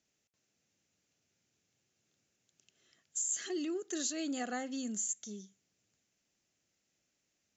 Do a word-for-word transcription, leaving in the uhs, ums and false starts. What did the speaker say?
салют женя ровинский